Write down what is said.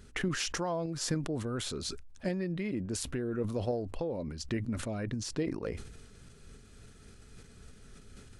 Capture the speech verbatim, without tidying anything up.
Two strong, simple verses, and indeed the spirit of the whole poem is dignified and stately.